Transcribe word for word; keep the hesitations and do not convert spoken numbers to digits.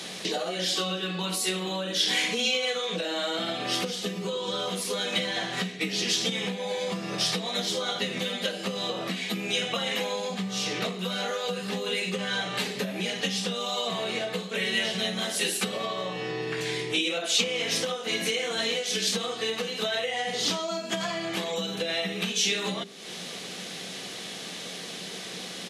Считал я, что любовь всего лишь ерунда. Что ж ты голову сломя бежишь к нему? Что нашла ты в нем такого? Не пойму, щенок дворовый хулиган. Да нет, ты что, я был прилежный на все сто. И вообще, что ты делаешь и что ты вытворяешь? Молодая, молодая, ничего.